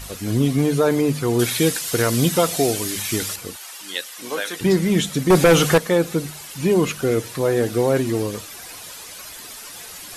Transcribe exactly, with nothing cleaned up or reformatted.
Не, не заметил эффект, прям никакого эффекта. Нет, не Но заметил. Тебе, видишь, тебе даже какая-то девушка твоя говорила,